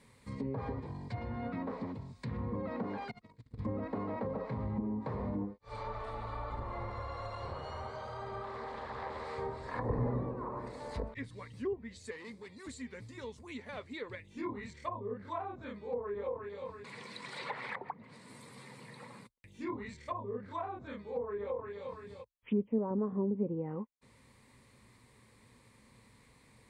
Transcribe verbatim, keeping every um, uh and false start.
It's what you'll be saying when you see the deals we have here at Huey's Colored Glass Emporium. Huey's Colored Glass Emporium. Futurama home video.